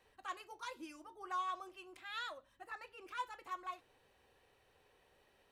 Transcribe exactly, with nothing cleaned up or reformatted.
ตอนนี้กูก็หิวเพราะกูรอมึงกินข้าวแล้วถ้าไม่กินข้าวจะไปทำอะไร